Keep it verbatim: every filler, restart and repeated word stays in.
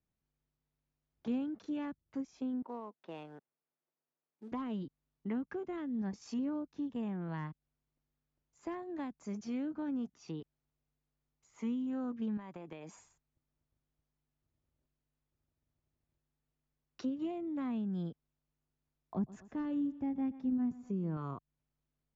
元気アップ信号券。だいろくだんの使用期限はさんがつじゅうごにち水曜日までです。期限内にお使いいただきますよう